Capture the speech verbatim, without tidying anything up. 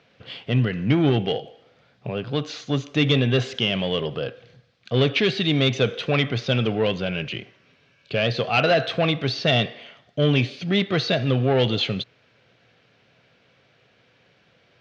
And renewable. Like, let's let's dig into this scam a little bit. Electricity makes up twenty percent of the world's energy. Okay, so out of that twenty percent, only three percent in the world is from